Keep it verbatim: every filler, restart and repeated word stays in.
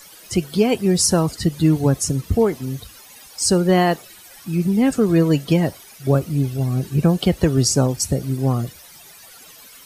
to get yourself to do what's important so that you never really get what you want. You don't get the results that you want.